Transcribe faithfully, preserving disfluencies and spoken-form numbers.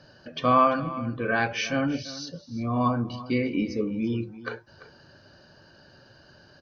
Electron interactions, muon decay is weak.